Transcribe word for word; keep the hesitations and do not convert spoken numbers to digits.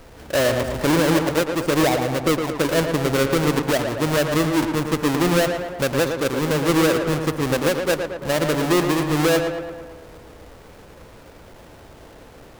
خلينا اقول لحضرتك سريعا عن النتائج حتى الان في المدرستين اللي بتلعبوا. فينيا بريندي اثنين صفر لفينيا، مدغشقر ونيجيريا اثنين صفر لمدغشقر. النهارده بالليل باذن الله